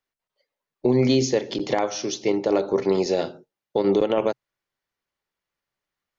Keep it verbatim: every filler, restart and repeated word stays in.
Un llis arquitrau sustenta la cornisa, on dóna el vessant.